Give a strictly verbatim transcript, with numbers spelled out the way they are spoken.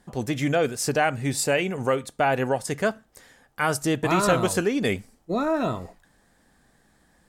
Did you know that Saddam Hussein wrote bad erotica, as did Benito wow. Mussolini? Wow.